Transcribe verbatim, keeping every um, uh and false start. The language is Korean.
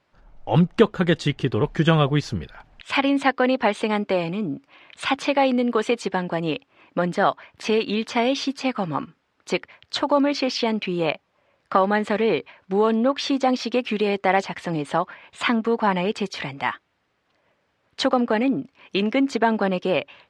엄격하게 지키도록 규정하고 있습니다. 살인사건이 발생한 때에는 사체가 있는 곳의 지방관이 먼저 제일 차의 시체 검험, 즉 초검을 실시한 뒤에 검안서를 무언록 시장식의 규례에 따라 작성해서 상부 관아에 제출한다. 초검관은 인근 지방관에게